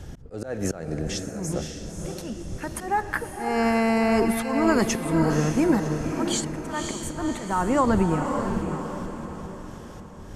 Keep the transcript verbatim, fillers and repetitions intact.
Özel dizayn edilmişti aslında. Peki katarak e, sorununa da çözüm buluyor değil mi? Bak işte katarak yoksa da mütedavi olabiliyor.